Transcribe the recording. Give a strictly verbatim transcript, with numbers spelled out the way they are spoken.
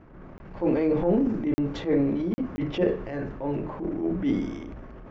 Kong Eng Hong, Lim Cherng Yih Richard and Ong Koh Bee